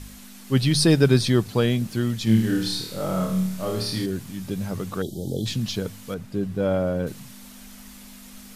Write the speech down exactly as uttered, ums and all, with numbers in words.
Would you say that as you were playing through juniors, um, obviously you're, you didn't have a great relationship, but did uh,